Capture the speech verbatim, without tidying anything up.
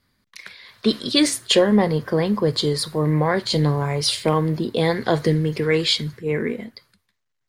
The East Germanic languages were marginalized from the end of the Migration period.